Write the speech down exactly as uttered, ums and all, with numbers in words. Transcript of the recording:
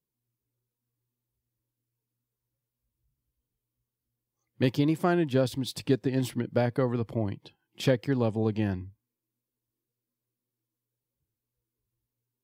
Make any fine adjustments to get the instrument back over the point. Check your level again.